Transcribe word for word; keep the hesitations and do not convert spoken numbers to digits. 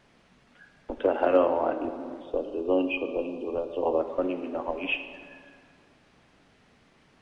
مطهرا علی سال رضا شد و این دولت رقابت‌ها نیمه نهاییش